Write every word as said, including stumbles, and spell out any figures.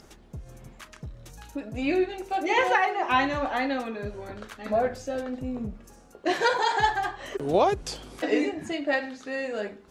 Do you even fucking Yes, know? I know. I know. I know when it was born. March seventeenth. What? Isn't Saint Patrick's Day like